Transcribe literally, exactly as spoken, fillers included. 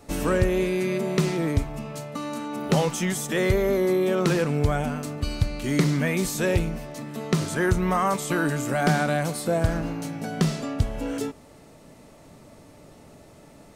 Afraid, won't you stay a little while? Keep me safe, 'cause there's monsters right outside.